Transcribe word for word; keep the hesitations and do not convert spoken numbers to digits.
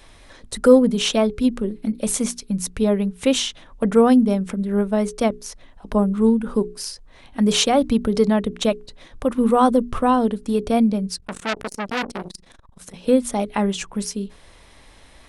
to go with the Shell people and assist in spearing fish or drawing them from the river's depths upon rude hooks. And the Shell people did not object, but were rather proud of the attendance of representatives of the hillside aristocracy.